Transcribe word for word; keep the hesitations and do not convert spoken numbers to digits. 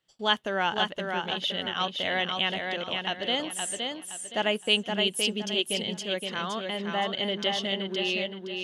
plethora, plethora of information, of information out there and out anecdotal, there and evidence, evidence that I think that needs to be taken into account. And then in addition, we